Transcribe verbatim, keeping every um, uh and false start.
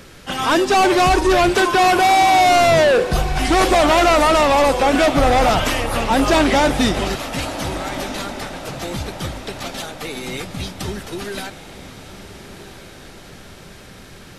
அஞ்சான் கார்த்தி வந்துட்டானே. சூப்பர். வாடா வாடா வாடா தங்கப்புல வாடா. அஞ்சான் கார்த்தி